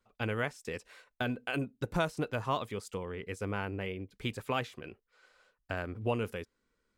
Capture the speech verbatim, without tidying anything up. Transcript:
and arrested. And and the person at the heart of your story is a man named Peter Fleischmann, um, one of those.